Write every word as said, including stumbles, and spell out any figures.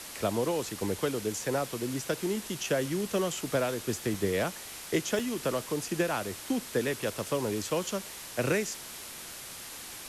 clamorosi come quello del Senato degli Stati Uniti ci aiutano a superare questa idea e ci aiutano a considerare tutte le piattaforme dei social res-